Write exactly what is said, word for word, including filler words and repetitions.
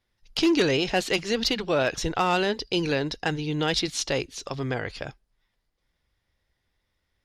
Kingerlee has exhibited works in Ireland, England and the United States of America.